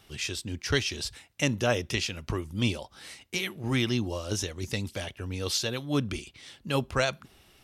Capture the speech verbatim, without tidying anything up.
delicious, nutritious, and dietitian-approved meal. It really was everything Factor Meals said it would be. No prep,